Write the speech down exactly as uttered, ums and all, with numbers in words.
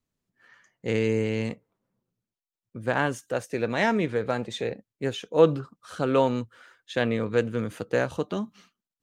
ואז טסתי למיימי והבנתי שיש עוד חלום שאני עובד ומפתח אותו.